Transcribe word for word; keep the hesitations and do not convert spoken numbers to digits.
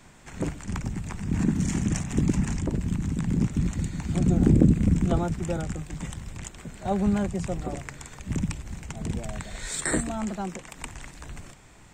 जमात किधर आता है अब गुन्ना किस पर